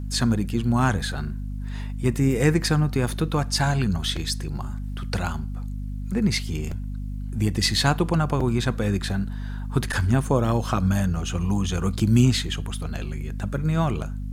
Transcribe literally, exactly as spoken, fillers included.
της Αμερικής μου άρεσαν, γιατί έδειξαν ότι αυτό το ατσάλινο σύστημα του Τραμπ δεν ισχύει. Διαιτησίες άτομων απαγωγής απέδειξαν ότι καμιά φορά ο χαμένος, ο loser, ο κοιμήσεις όπως τον έλεγε, τα παίρνει όλα.